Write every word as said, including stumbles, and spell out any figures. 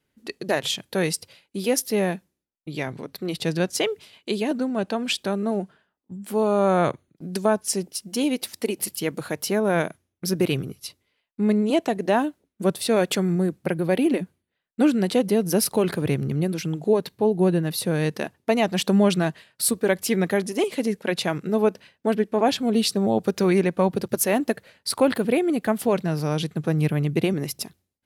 Дальше. То есть, если я вот, мне сейчас двадцать семь, и я думаю о том, что, ну, в двадцать девять, в тридцать я бы хотела забеременеть. Мне тогда вот все, о чем мы проговорили, нужно начать делать за сколько времени? Мне нужен год, полгода на все это. Понятно, что можно суперактивно каждый день ходить к врачам, но вот, может быть, по вашему личному опыту или по опыту пациенток, сколько времени комфортно заложить на планирование беременности?